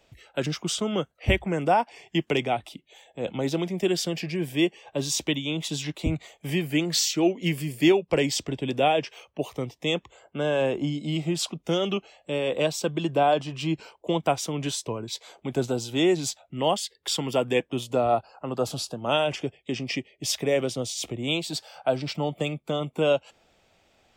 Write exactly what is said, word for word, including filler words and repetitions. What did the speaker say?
A gente costuma recomendar e pregar aqui, é, mas é muito interessante de ver as experiências de quem vivenciou e viveu para a espiritualidade por tanto tempo, né, e, e escutando é, essa habilidade de contação de histórias. Muitas das vezes, nós que somos adeptos da anotação sistemática, que a gente escreve as nossas experiências, a gente não tem tanta